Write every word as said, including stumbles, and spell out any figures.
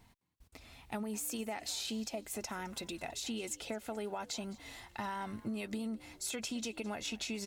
And we see that she takes the time to do that. She is carefully watching, um, you know, being strategic in what she chooses